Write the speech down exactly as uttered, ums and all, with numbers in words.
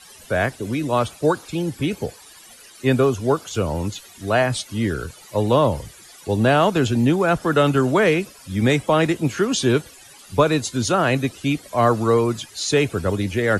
fact that we lost fourteen people in those work zones last year alone. Well, now there's a new effort underway. You may find it intrusive, but it's designed to keep our roads safer. W J R